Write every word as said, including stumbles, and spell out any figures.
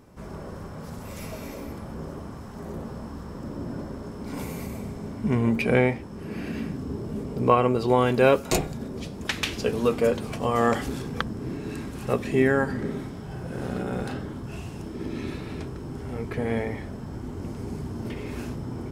Okay, the bottom is lined up. Let's take a look at our up here. Uh, okay.